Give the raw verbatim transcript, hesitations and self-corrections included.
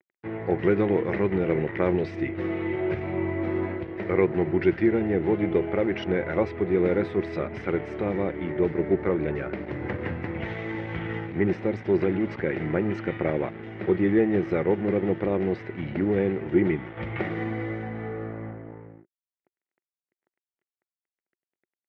Ogledalo rodne ravnopravnosti. Rodno budžetiranje vodi do pravične raspodjele resursa, sredstava i dobrog upravljanja. Ministarstvo za ljudska i manjinska prava, Odjeljenje za rodnu ravnopravnost i U N Women.